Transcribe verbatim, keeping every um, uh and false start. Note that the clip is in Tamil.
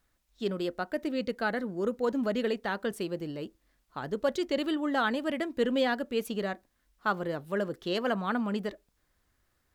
என்னுடைய பக்கத்து வீட்டுக்காரர் ஒருபோதும் வரிகளை தாக்கல் செய்வதில்லை, அதுபற்றி தெருவில் உள்ள அனைவரிடம் பெருமையாக பேசுகிறார். அவர் அவ்வளவு கேவலமான மனிதர்.